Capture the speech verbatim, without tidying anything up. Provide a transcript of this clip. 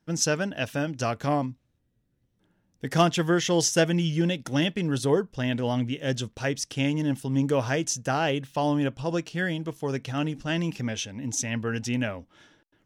seven F M dot com. The controversial seventy-unit glamping resort planned along the edge of Pipes Canyon and Flamingo Heights died following a public hearing before the County Planning Commission in San Bernardino.